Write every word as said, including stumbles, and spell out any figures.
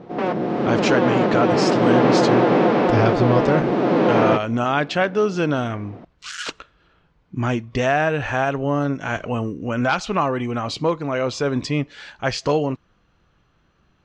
I've tried making Godly Slims too. They have them out there? Uh, no, I tried those in um. My dad had one. I, when when that's when already when I was smoking, like I was seventeen, I stole one.